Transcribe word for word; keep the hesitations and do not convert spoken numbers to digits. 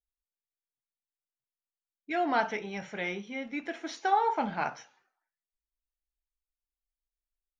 Jo moatte ien freegje dy't der ferstân fan hat.